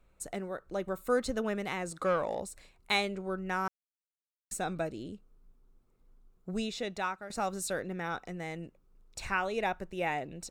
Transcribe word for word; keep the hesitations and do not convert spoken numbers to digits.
and we're like refer to the women as girls and we're not somebody, we should dock ourselves a certain amount and then tally it up at the end